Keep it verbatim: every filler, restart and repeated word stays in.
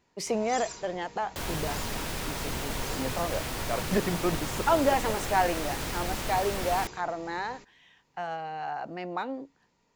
Pusingnya ternyata udah. Nyesal nggak sekarang jadi produser? Oh enggak, sama sekali enggak. Sama sekali enggak, karena uh, memang